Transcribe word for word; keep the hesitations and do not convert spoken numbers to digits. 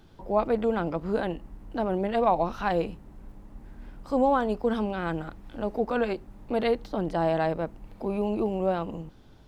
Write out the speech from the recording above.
กูว่าไปดูหนังกับเพื่อนแต่มันไม่ได้บอกว่าใครคือเมื่อวานนี้กูทำงานอะแล้วกูก็เลยไม่ได้สนใจอะไรแบบกูยุ่งๆด้วยอะมึง